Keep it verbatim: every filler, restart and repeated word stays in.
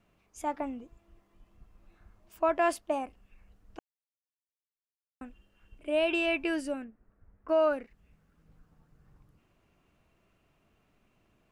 Second, photosphere. Radiative zone. Core.